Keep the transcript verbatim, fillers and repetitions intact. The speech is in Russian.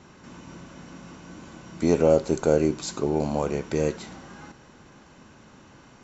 пираты карибского моря пять